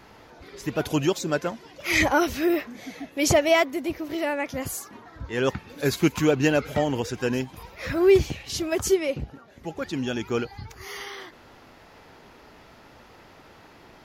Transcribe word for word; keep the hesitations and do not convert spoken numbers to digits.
C'était pas trop dur ce matin ? Un peu, mais j'avais hâte de découvrir ma classe. Et alors, est-ce que tu vas bien apprendre cette année ? Oui, je suis motivée. Pourquoi tu aimes bien l'école ?